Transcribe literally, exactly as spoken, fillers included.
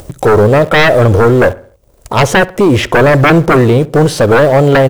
Corona काळ अणभवल्लो. आसात ती इश्कोलां बंद पडलीं, पूण सगळें ऑनलायन